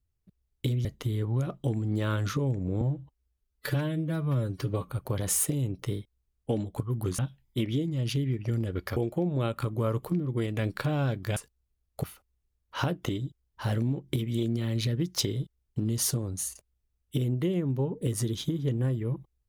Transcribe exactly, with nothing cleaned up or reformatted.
ebyateebwa omu nyanja omwo kandi abantu bakakora sente omu kubiguza ebyenyanja ebyo byona bika konka omu mwaka gwa rukumi rwenda nkaaga kufa hati harimu ebyenyanja bikye n'esonsi endembo eziri haihi nayo